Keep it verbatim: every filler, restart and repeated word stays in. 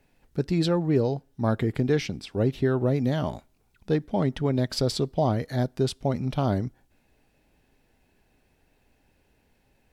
But these are real market conditions right here, right now. They point to an excess supply at this point in time.